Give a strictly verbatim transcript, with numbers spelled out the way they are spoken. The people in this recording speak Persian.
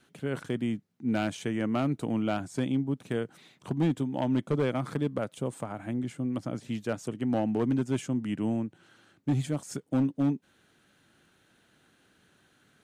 فکر خیلی نشه من تو اون لحظه این بود که خب ببینید تو آمریکا دقیقاً خیلی بچه‌ها فرهنگشون مثلا از هجده سالگی مام بابا میندازشون بیرون، ببین هیچ وقت اون اون